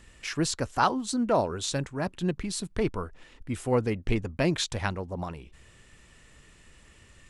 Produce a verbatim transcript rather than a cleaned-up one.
Risk a thousand dollars sent wrapped in a piece of paper before they'd pay the banks to handle the money.